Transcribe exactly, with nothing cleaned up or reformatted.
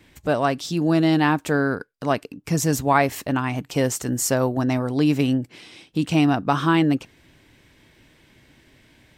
But like he went in after, like, because his wife and I had kissed. And so when they were leaving, he came up behind the